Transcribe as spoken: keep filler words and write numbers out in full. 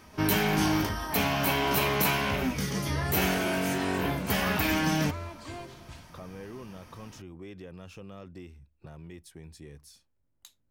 Cameroon na country where their national day na May twentieth.